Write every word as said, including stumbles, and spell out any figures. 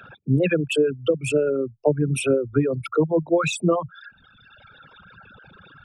Nie wiem, czy dobrze powiem, że wyjątkowo głośno.